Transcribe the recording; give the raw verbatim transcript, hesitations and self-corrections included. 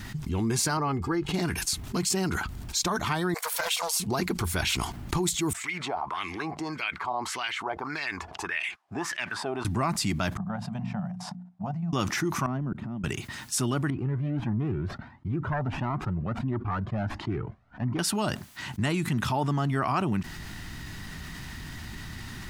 you'll miss out on great candidates like Sandra. Start hiring professionals like a professional. Post your free job on linkedin dot com slash recommend today. This episode is brought to you by Progressive Insurance. Whether you love true crime or comedy, celebrity interviews or news, you call the shots on what's in your podcast queue. And guess what? Now you can call them on your auto and